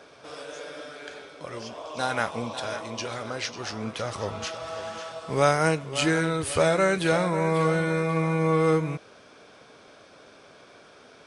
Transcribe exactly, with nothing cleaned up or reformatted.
نه نه اون تا اینجا همش باشه اون تا خاموش و عجل فرجهم